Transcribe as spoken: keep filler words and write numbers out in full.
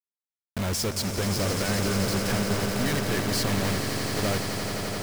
and I said some things out of anger and was attempting to communicate with someone that I